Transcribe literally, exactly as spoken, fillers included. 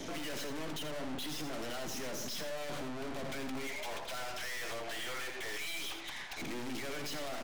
Villaseñor Chava, muchísimas gracias. Chava jugó un papel muy importante donde yo le pedí y le dije, a ver Chava,